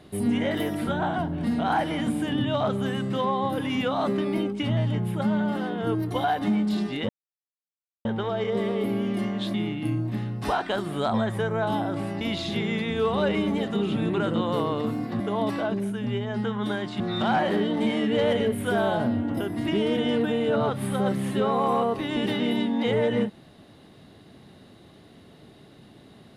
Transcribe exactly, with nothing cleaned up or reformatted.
Стелится, али слезы, то льет метелица по мечте твоей. Показалось раз, ищи, ой, не тужи, браток, то как свет в ночи. Аль не верится, перебьется все, перемерит.